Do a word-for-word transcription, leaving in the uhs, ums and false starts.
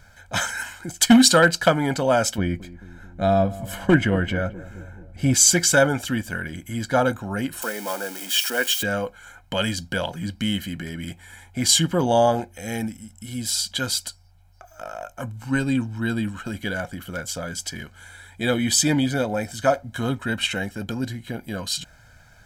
Two starts coming into last week uh, for Georgia. He's six seven, three thirty. He's got a great frame on him. He's stretched out, but he's built. He's beefy, baby. He's super long, and he's just uh, a really, really, really good athlete for that size, too. You know, you see him using that length. He's got good grip strength, the ability to, you know,